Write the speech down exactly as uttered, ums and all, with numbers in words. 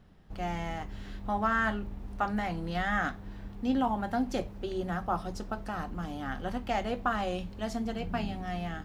แกเพราะว่าตำแหน่งเนี้ยนี่รอมาตั้งเจ็ดปีนะกว่าเขาจะประกาศใหม่อ่ะแล้วถ้าแกได้ไปแล้วฉันจะได้ไปยังไงอ่ะ